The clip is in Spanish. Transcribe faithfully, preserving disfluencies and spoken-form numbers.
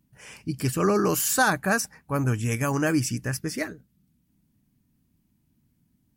y que solo los sacas cuando llega una visita especial.